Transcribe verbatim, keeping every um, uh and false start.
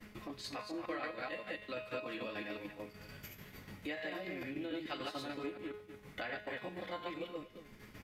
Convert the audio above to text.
স্থাপন কৰাৰ আগতে লক্ষ্য কৰিব লাগিব। ইয়াত আমি বিভিন্ন দিশ আলোচনা কৰিম। তাৰে প্ৰথম কথাটো হ'ল